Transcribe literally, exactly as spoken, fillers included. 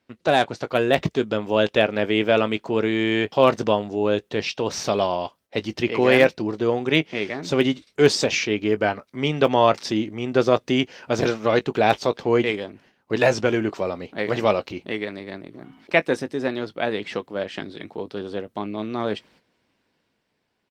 találkoztak a legtöbben Walter nevével, amikor ő harcban volt Stosszal a hegyi trikóért, Tour de Hongrie. Igen. Szóval így összességében mind a Marci, mind az Atti, azért rajtuk látszott, hogy, igen. hogy lesz belőlük valami, igen. vagy valaki. Igen, igen, igen. kétezer-tizennyolcban elég sok versenyzőnk volt azért a Pannonnal, és